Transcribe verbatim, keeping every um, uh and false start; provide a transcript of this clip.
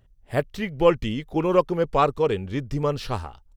hat trick বলটি কোনওরকমে পার করেন ঋদ্ধিমান সাহা